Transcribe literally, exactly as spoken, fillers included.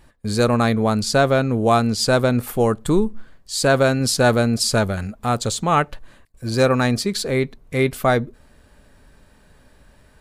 zero nine one seven one seven four two seven seven seven at sa Smart zero nine six eight eight five